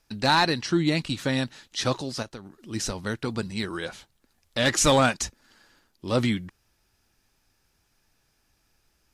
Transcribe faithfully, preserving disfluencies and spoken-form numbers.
Died and true Yankee fan chuckles at the Luis Alberto Bonilla riff. Excellent. Love you.